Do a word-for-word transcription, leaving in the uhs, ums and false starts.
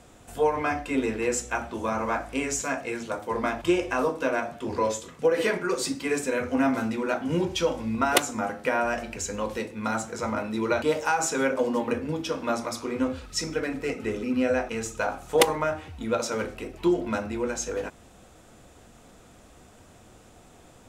forma que le des a tu barba, esa es la forma que adoptará tu rostro. Por ejemplo, si quieres tener una mandíbula mucho más marcada y que se note más esa mandíbula que hace ver a un hombre mucho más masculino, simplemente delíneala esta forma y vas a ver que tu mandíbula se verá